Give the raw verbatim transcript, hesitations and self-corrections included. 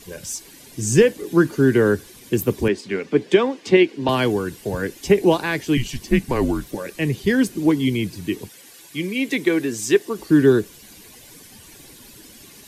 this. ZipRecruiter is the place to do it. But don't take my word for it. Take, well, actually, you should take my word for it. And here's what you need to do. You need to go to ZipRecruiter